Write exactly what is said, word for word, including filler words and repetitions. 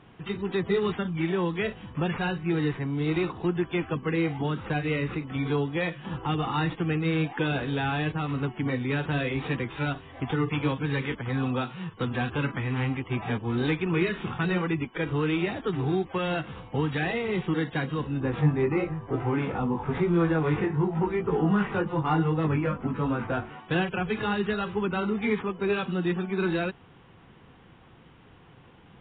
कुछ थे वो सब गीले हो गए बरसात की वजह से। मेरे खुद के कपड़े बहुत सारे ऐसे गीले हो गए। अब आज तो मैंने एक लाया था, मतलब कि मैं लिया था एक सेट एक्स्ट्रा कि चलो ठीक है ऑफिस जाके पहन लूंगा, तब जाकर पहन पहन के ठीक ठाक हो। लेकिन भैया सुखाने बड़ी दिक्कत हो रही है, तो धूप हो जाए, सूरज चाचू अपने दर्शन दे दे तो थोड़ी अब खुशी भी हो जाए। वैसे धूप होगी तो उमस का जो हाल होगा भैया पूछो मत। पहला ट्रैफिक का हाल चाल आपको बता दूं कि इस वक्त अगर आप नदेसर की तरफ जा रहे